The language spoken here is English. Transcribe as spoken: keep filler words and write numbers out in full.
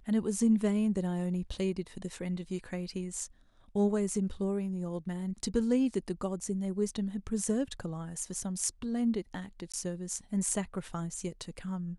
And it was in vain that Ione pleaded for the friend of Eucrates, always imploring the old man to believe that the gods in their wisdom had preserved Callias for some splendid act of service and sacrifice yet to come.